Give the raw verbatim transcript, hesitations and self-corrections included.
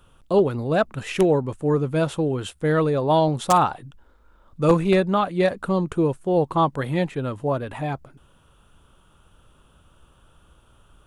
Owen leapt ashore before the vessel was fairly alongside, though he had not yet come to a full comprehension of what had happened.